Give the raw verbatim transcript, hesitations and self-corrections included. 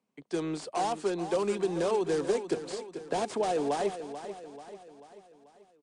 Victims often don't even know they're victims. That's why life